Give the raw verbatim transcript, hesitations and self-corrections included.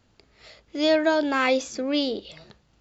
zero nine three